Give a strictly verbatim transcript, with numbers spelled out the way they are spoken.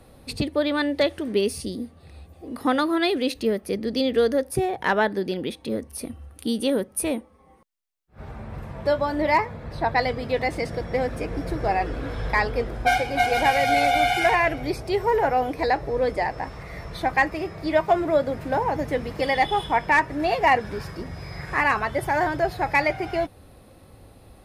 বৃষ্টির পরিমাণটা একটু বেশি, ঘন ঘনই বৃষ্টি হচ্ছে, দুদিন রোদ হচ্ছে আবার দুদিন বৃষ্টি হচ্ছে, কী যে হচ্ছে। তো বন্ধুরা, সকালে ভিডিওটা শেষ করতে হচ্ছে, কিছু করার নেই। কালকে দুপুর থেকে যেভাবে মেঘ উঠলো আর বৃষ্টি হলো, রং খেলা পুরো যাতা। সকাল থেকে কীরকম রোদ উঠলো, অথচ বিকেলে দেখো হঠাৎ মেঘ আর বৃষ্টি। আর আমাদের সাধারণত সকালে থেকেও